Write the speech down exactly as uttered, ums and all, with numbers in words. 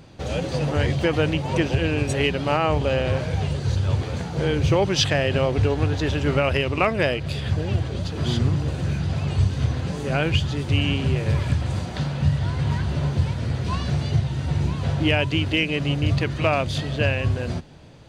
Ik wil daar niet uh, helemaal uh, uh, zo bescheiden over doen, want het is natuurlijk wel heel belangrijk. Uh, het is, uh, juist die, uh, ja, die dingen die niet ter plaatse zijn. En